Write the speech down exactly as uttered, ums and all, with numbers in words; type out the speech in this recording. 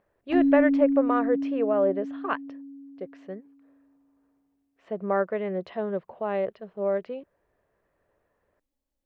"You had better take Mamma her tea while it is hot, Dixon," said Margaret in a tone of quiet authority.